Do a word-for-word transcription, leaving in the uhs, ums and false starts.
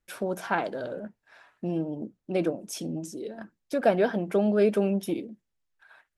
出彩的，嗯，那种情节，就感觉很中规中矩。